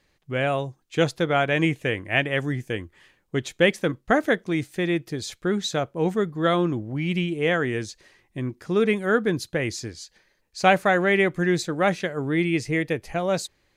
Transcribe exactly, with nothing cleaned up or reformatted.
well, just about anything and everything, which makes them perfectly fitted to spruce up overgrown, weedy areas, including urban spaces. Sci-Fi Radio producer Russia Aridi is here to tell us